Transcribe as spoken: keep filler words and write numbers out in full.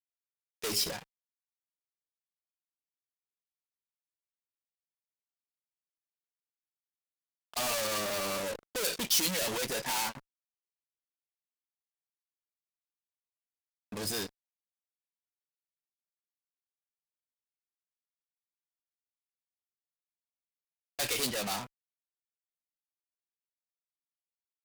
背起来。呃，会有一群人围着他，不是。要给 hint 吗？